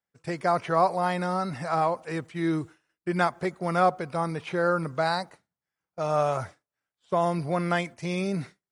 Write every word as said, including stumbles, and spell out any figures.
take out your outline on. Out. If you did not pick one up, it's on the chair in the back. Uh, Psalms one nineteen.